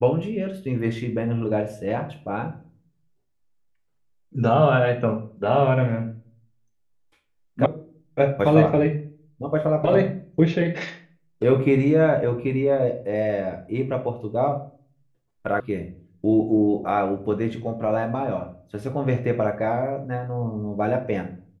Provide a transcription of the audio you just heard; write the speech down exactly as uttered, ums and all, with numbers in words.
bom dinheiro se tu investir bem nos lugares certos, pá. Da hora, então. Da hora mesmo. Mas, é, pode falei, falar. falei. Não, pode falar, pode falar. Falei. Puxa aí. Eu queria, eu queria é, ir para Portugal. Para quê? O, o, a, o poder de compra lá é maior. Se você converter para cá, né, não, não vale a pena.